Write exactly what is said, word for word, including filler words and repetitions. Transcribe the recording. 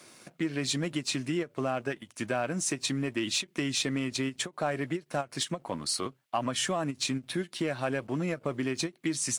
Bir rejime geçildiği yapılarda iktidarın seçimle değişip değişemeyeceği çok ayrı bir tartışma konusu, ama şu an için Türkiye hala bunu yapabilecek bir sistem